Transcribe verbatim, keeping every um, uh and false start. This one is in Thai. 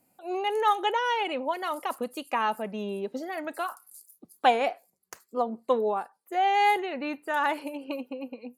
งั้นน้องก็ได้ดิเพราะน้องกลับพฤศจิกาพอดีเพราะฉะนั้นมันก็เป๊ะลงตัวเจ๊หนูดีใจ